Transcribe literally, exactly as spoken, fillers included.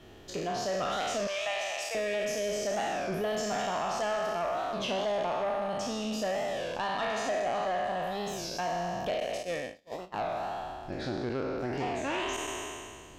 It's given us so much, so many amazing experiences, so much, we've learned so much about ourselves, about each other, about working on a team, so um, I just hope that other kind of youths um, get to experience what we have. Excellent, good, thank you. Thanks, guys.